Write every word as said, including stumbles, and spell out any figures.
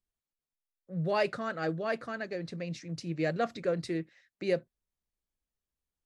why can't I? Why can't I go into mainstream T V? I'd love to go into be a